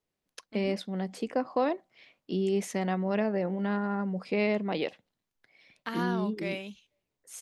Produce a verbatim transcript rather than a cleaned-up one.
Ujú. Es una chica joven y se enamora de una mujer mayor. Ah, Y okey.